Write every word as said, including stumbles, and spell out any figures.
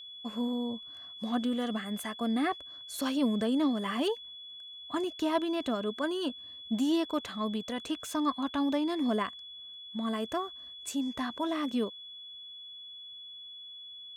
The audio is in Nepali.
ओहो! मोड्युलर भान्साको नाप सही हुँदैन होला है? अनि क्याबिनेटहरू पनि दिइएको ठाउँभित्र ठिकसँग अँटाउदैनन् होला। मलाई त चिन्ता पो लाग्यो।